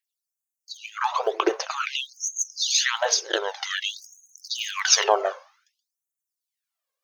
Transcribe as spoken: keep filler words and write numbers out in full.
Como crítico de elecciones en el diario de Barcelona.